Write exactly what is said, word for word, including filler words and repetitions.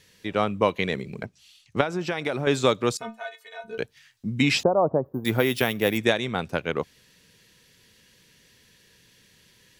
ایران باقی نمیمونه. وضع جنگل‌های زاگرس هم تعریفی نداره. بیشتر آتش‌سوزی‌های جنگلی در این منطقه رو